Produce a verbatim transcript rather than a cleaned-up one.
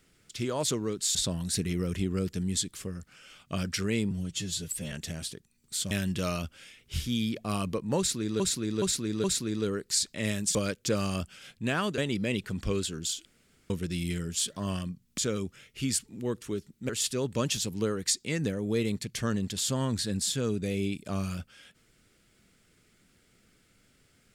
He also wrote songs that he wrote. He wrote the music for uh, Dream, which is a fantastic song. And uh, he, uh, but mostly, mostly, mostly, mostly lyrics. And but uh, now many, many composers over the years. Um, so he's worked with. There's still bunches of lyrics in there waiting to turn into songs, and so they. Uh,